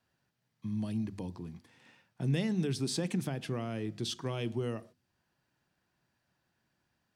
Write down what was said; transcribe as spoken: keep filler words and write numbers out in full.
mind-boggling. And then there's the second factor I describe where